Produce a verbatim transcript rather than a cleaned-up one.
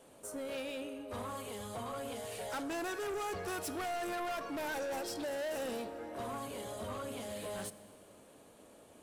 Sing. Oh yeah, oh yeah. I'm in everyone, that's where you rock my last name. Oh yeah, oh yeah, yeah.